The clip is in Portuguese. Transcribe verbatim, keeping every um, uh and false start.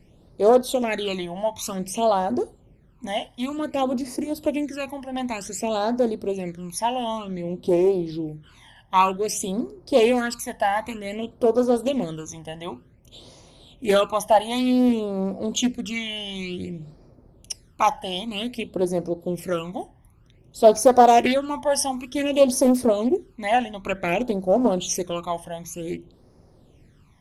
Eu adicionaria ali uma opção de salada, né? E uma tábua de frios para quem quiser complementar essa salada ali, por exemplo, um salame, um queijo, algo assim, que aí eu acho que você tá atendendo todas as demandas, entendeu? E eu apostaria em um tipo de patê, né? Que, por exemplo, com frango. Só que separaria uma porção pequena dele sem frango, né? Ali no preparo, tem como, antes de você colocar o frango, você